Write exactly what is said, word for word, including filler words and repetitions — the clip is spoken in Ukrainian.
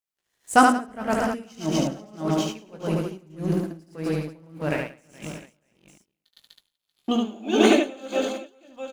Саме практично можна очікувати від Мюнхенської конференції.